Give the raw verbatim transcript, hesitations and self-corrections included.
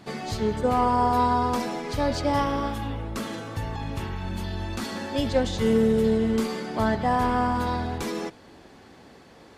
是座秋千，你就是我的